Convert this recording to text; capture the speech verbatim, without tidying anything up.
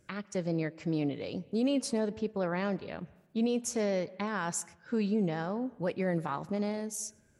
active in your community. You need to know the people around you. You need to ask who you know, what your involvement is,